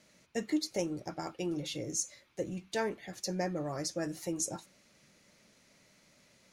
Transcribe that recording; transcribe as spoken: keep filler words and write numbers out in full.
A good thing about English is that you don't have to memorize where the things are.